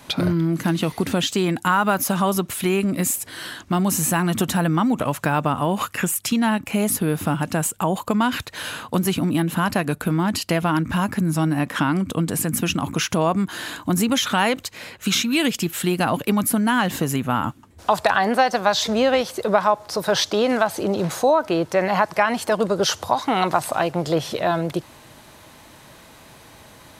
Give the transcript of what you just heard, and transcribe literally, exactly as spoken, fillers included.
Mm, kann ich auch gut verstehen. Aber zu Hause pflegen ist, man muss es sagen, eine totale Mammutaufgabe auch. Christina Käshöfer hat das auch gemacht und sich um ihren Vater gekümmert. Der war an Parkinson erkrankt und ist inzwischen auch gestorben. Und sie beschreibt, wie schwierig die Pflege auch emotional für sie war. Auf der einen Seite war es schwierig, überhaupt zu verstehen, was in ihm vorgeht. Denn er hat gar nicht darüber gesprochen, was eigentlich ähm, die